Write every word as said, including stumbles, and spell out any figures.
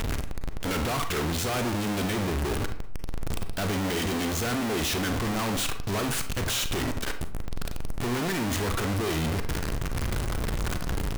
and a doctor residing in the neighborhood, having made an examination and pronounced life extinct. The remains were conveyed